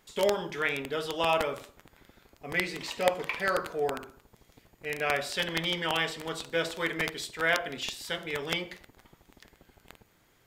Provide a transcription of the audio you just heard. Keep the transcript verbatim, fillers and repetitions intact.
Storm Drain does a lot of amazing stuff with paracord. And I sent him an email, I asked him what's the best way to make a strap, and he sent me a link.